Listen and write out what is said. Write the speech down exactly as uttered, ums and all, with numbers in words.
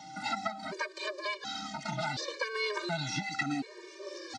انت بتحبني؟ طبعا شيء تمام. لا الجيل كمان